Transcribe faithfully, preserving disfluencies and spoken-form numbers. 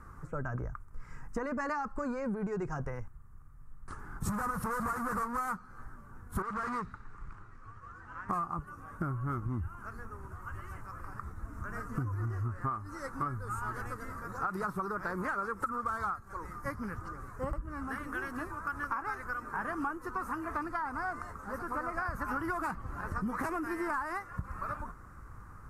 इसको हटा दिया। चलिए पहले आपको ये वीडियो दिखाते हैं। सीधा मैं सुबोध भाई से कहूँगा, सुबोध भाई हाँ आप हाँ हाँ हाँ अब यार स्वागत टाइम है आएगा। एक मिनट एक मिनट अरे अरे मंच तो संगठन का है ना, ये तो चलेगा, ऐसे थोड़ी होगा। मुख्यमंत्री जी आए